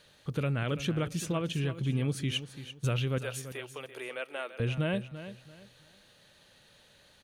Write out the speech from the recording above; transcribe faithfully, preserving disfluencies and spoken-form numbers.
teda najlepšie v Bratislave, čiže akoby nemusíš zažívať asi tie úplne priemerné a bežné.